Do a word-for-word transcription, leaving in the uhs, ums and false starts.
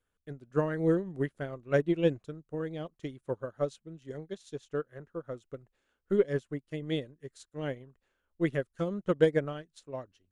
In the drawing room, we found Lady Linton pouring out tea for her husband's youngest sister and her husband, who, as we came in, exclaimed, "We have come to beg a night's lodging."